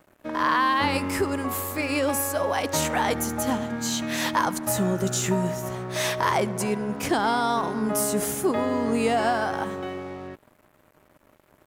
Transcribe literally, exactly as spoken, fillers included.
I couldn't feel, so I tried to touch. I've told the truth, I didn't come to fool ya.